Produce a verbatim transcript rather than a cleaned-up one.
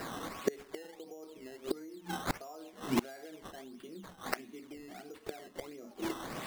They talk about Mercury, salt, dragon sankings, and he didn't understand any of it.